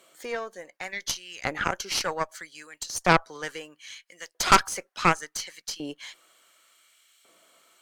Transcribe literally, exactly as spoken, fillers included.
field and energy and how to show up for you and to stop living in the toxic positivity